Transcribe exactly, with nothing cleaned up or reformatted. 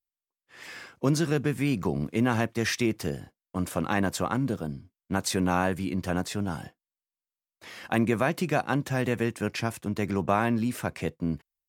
Unsere Bewegung innerhalb der Städte und von einer zur anderen, national wie international. Ein gewaltiger Anteil der Weltwirtschaft und der globalen Lieferketten